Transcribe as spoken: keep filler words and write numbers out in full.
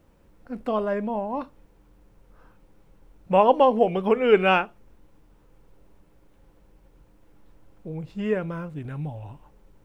ขั้นตอนอะไรหมอหมอก็มองผมเหมือนคนอื่นอะโอ้เหี้ยมากสินะหมอ